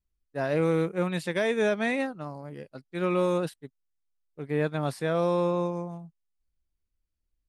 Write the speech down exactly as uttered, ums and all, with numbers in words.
Ya, ¿es, es un isekai de edad media? No, oye, al tiro lo skip, porque ya es demasiado,